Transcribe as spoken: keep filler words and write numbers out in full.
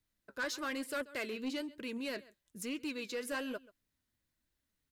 आकाशवाणीचो television premiere Zee टीव्हीचेर जाल्लो.